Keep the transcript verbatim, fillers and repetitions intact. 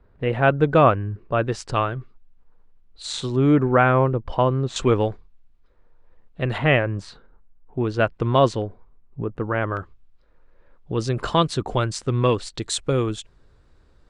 They had the gun, by this time, slewed round upon the swivel, and Hans, who was at the muzzle with the rammer, was in consequence the most exposed.